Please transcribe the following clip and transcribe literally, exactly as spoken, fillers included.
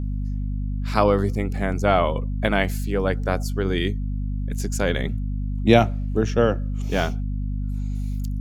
how everything pans out. And I feel like that's really, it's exciting. Yeah, for sure. Yeah.